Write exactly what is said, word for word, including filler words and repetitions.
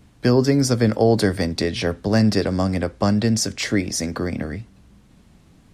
Buildings of an older vintage are blended among an abundance of trees and greenery.